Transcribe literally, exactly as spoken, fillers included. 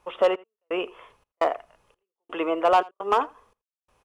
vostè li ha de dir que l'incompliment de la norma